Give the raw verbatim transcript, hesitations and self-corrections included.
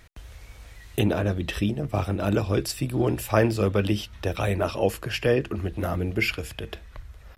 In einer Vitrine waren alle Holzfiguren fein säuberlich der Reihe nach aufgestellt und mit Namen beschriftet.